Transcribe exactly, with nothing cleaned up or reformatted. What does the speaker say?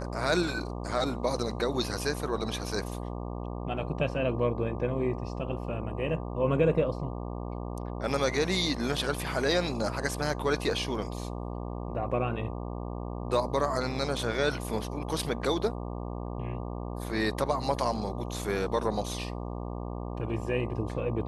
هل هل بعد ما اتجوز هسافر ولا مش هسافر؟ ما انا كنت هسألك برضو، انت ناوي تشتغل في مجالك؟ هو مجالك ايه اصلا؟ انا مجالي اللي انا شغال فيه حاليا حاجه اسمها كواليتي اشورنس. ده عبارة عن ايه؟ ده عباره عن ان انا شغال في مسؤول قسم الجوده مم. في تبع مطعم موجود في بره مصر. طب ازاي بتوصل